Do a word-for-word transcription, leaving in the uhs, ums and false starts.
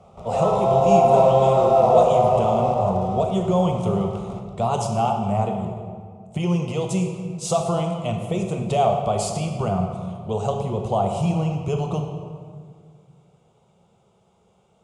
will help you believe that no matter what you've done or what you're going through, God's not mad at you. Feeling Guilty, Suffering, and Faith and Doubt by Steve Brown will help you apply healing biblical